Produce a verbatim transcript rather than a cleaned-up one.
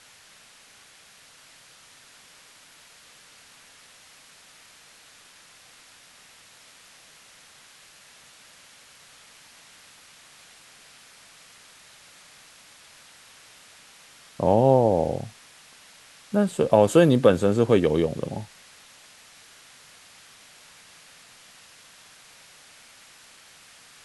哦，那所以哦，所以你本身是会游泳的吗？